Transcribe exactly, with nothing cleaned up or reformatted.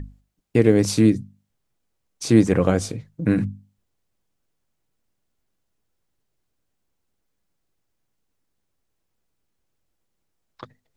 여름에 집이 집이 들어가지. 응.